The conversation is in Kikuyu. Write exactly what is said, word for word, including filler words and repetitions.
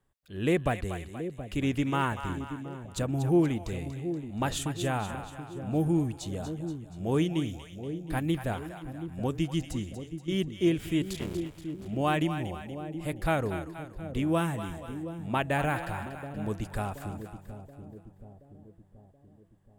Labor Day, Kirithimathi, Jamhuri Day, Mashujaa, Muhujia, Moini, Kanitha, Muthigiti, Eid-el-Fitr, Mwalimu, Hekaru, Diwali, Madaraka, Muthikafu.